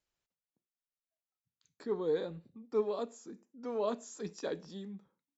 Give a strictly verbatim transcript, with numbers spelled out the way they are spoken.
квн двадцать двадцать один